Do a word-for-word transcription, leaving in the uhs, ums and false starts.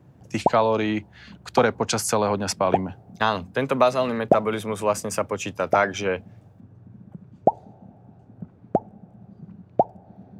tých kalórií, ktoré počas celého dňa spálime. Áno, tento bazálny metabolizmus vlastne sa počíta tak, že